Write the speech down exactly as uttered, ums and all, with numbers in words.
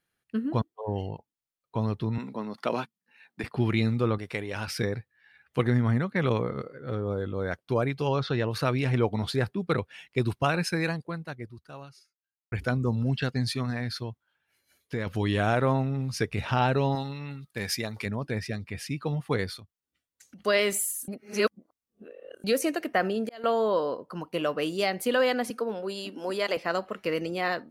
Ujú. Cuando cuando tú cuando estabas descubriendo lo que querías hacer, porque me imagino que lo lo de lo de actuar y todo eso ya lo sabías y lo conocías tú, pero que tus padres se dieran cuenta que tú estabas prestando mucha atención a eso, ¿te apoyaron, se quejaron, te decían que no, te decían que sí? ¿Cómo fue eso? Pues, yo yo siento que también ya lo como que lo veían, sí lo veían así como muy muy alejado, porque de niña